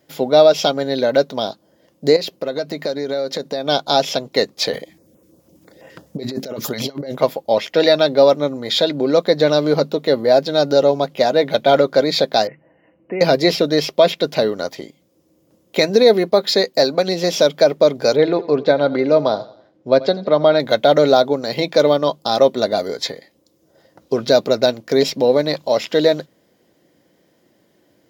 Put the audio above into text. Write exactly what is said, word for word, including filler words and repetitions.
ફુગાવા સામેની લડતમાં દેશ પ્રગતિ કરી રહ્યો છે તેના આ સંકેત છે. બીજી તરફ રિઝર્વ બેંક ઓફ ઓસ્ટ્રેલિયાના ગવર્નર મિશેલ બુલોકે જણાવ્યું હતું કે વ્યાજના દરોમાં ક્યારે ઘટાડો કરી શકાય તે હજી સુધી સ્પષ્ટ થયું નથી. કેન્દ્રીય વિપક્ષે એલ્બનીઝે સરકાર પર ઘરેલું ઉર્જાના બિલોમાં વચન પ્રમાણે ઘટાડો લાગુ નહીં કરવાનો આરોપ લગાવ્યો છે. ઉર્જા પ્રધાન ક્રિસ બોવેને ઓસ્ટ્રેલિયન